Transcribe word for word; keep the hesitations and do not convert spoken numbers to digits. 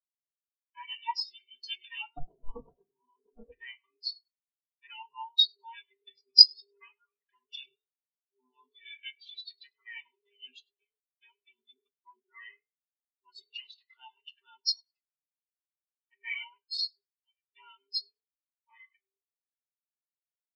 And I guess you can take it out of the names, and I'll also like if this is a proper function, well, it's just a different angle than it used to be. That building with program wasn't just a college concept. And now it's what it does.